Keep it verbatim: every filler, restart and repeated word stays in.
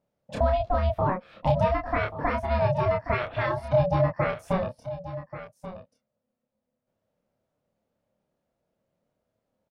twenty twenty-four, a Democrat president, a Democrat House, and a Democrat Senate.